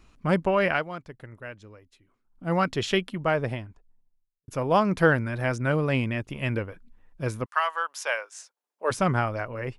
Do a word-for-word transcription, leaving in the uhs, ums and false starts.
My boy, I want to congratulate you. I want to shake you by the hand. It's a long turn that has no lane at the end of it, as the proverb says, or somehow that way.